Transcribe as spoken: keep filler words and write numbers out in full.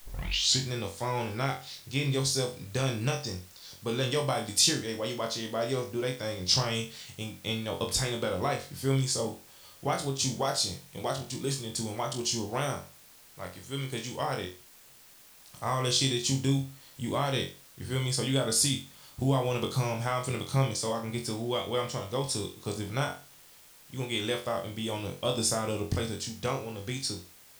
sitting in the phone and not getting yourself done nothing, but letting your body deteriorate while you watch everybody else do their thing and train and, and you know, obtain a better life. You feel me? So watch what you watching and watch what you listening to and watch what you around. Like, you feel me? Because you are that. All that shit that you do, you are that. You feel me? So you got to see who I want to become, how I'm finna become it, so I can get to who I, where I'm trying to go to. Because if not, you're going to get left out and be on the other side of the place that you don't want to be to.